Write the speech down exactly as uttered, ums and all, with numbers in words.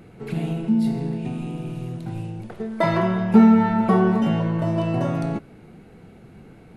Came to heal me.